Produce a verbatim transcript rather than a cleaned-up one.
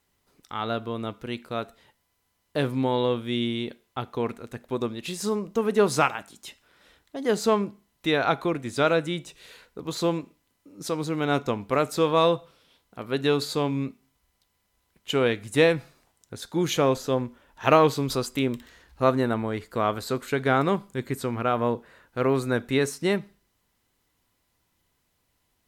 alebo napríklad F-molový akord a tak podobne. Čiže som to vedel zaradiť. Vedel som tie akordy zaradiť, lebo som samozrejme na tom pracoval a vedel som, čo je kde. Skúšal som, hral som sa s tým, hlavne na mojich klávesoch však áno, keď som hrával rôzne piesne.